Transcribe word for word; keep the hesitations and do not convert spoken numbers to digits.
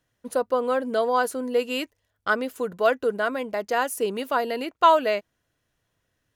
आमचो पंगड नवो आसून लेगीत आमी फुटबॉल टूर्नामेंटाच्या सॅमी फायनलींत पावले.